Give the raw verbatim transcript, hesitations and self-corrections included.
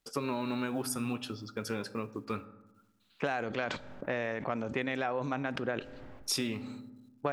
esto no, no me gustan mucho sus canciones con autotune. Claro, claro, eh, cuando tiene la voz más natural. Sí.